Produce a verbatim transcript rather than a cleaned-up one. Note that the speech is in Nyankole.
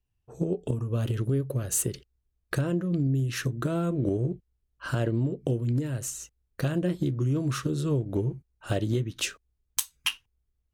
ho orubaare rwekwatsire kandi omu maisho gaago harimu obunyaatsi kandi ahaiguru y'omushozi ogwo hariyo ebicu.